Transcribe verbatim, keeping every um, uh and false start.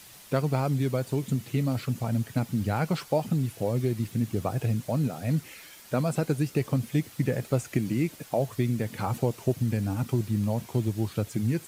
Darüber haben wir bei Zurück zum Thema schon vor einem knappen Jahr gesprochen. Die Folge, die findet ihr weiterhin online. Damals hatte sich der Konflikt wieder etwas gelegt, auch wegen der KFOR-Truppen der NATO, die im Nordkosovo stationiert